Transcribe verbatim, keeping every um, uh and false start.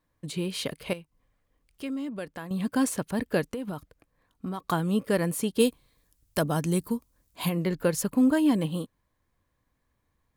مجھے شک ہے کہ میں برطانیہ کا سفر کرتے وقت مقامی کرنسی کے تبادلے کو ہینڈل کر سکوں گا یا نہیں۔